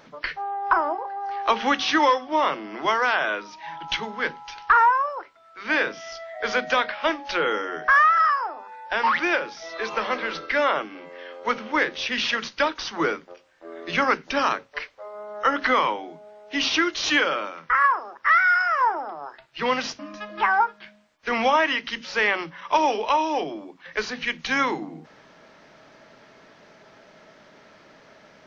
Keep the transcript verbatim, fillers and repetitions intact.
Oh? Of which you are one, whereas, to wit. Oh? This is a duck hunter. Oh! And this is the hunter's gun, with which he shoots ducks with. You're a duck. Ergo, he shoots you. Oh, oh! You understand? Nope. Then why do you keep saying, oh, oh, as if you do?